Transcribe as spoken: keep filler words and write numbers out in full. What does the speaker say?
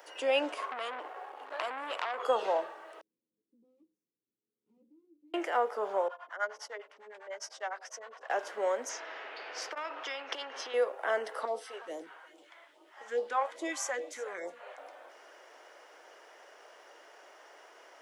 drink any alcohol. Drink alcohol, answered Miss Jackson at once. Stop drinking tea and coffee then, the doctor said to her.